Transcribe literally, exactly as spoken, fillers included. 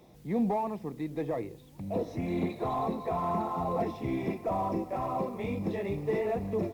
I un bon assortit de joies. Així com cal, així com cal, mitjanit era tu.